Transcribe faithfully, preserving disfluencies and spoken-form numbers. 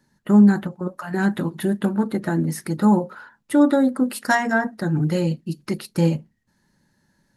どんなところかなとずっと思ってたんですけど、ちょうど行く機会があったので、行ってきて、